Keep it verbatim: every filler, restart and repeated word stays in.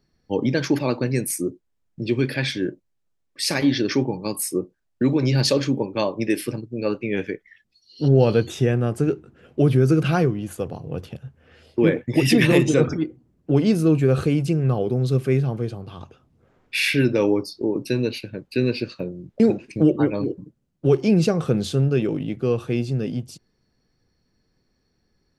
哦，一旦触发了关键词，你就会开始下意识的说广告词。如果你想消除广告，你得付他们更高的订阅费。我的天呐，这个我觉得这个太有意思了吧！我的天，因为对，你可以去我一直都看一下这个。觉得黑，我一直都觉得黑镜脑洞是非常非常大的。是的，我我真的是很真的是很因为很挺我我我夸张的。我印象很深的有一个黑镜的一集，